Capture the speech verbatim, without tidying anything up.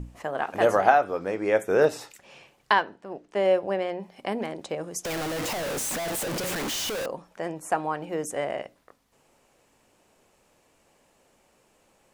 fill it out. I never have, but maybe after this. Um, the, the women and men, too, who stand on their toes, that's a different shoe than someone who's a